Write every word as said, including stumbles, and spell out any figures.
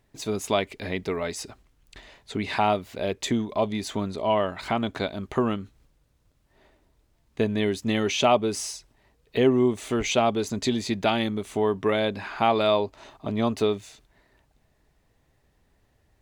So it's like a Doraisa. So we have uh, two obvious ones are Hanukkah and Purim. Then there's Ner Shabbos, Eruv for Shabbos, Natilas Yadayim before bread, Hallel on Yom Tov.